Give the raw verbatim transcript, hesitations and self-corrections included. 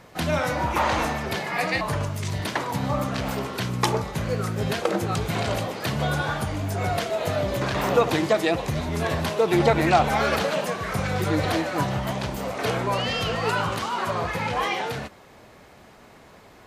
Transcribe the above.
这饼这饼，这饼这饼了，这饼这饼。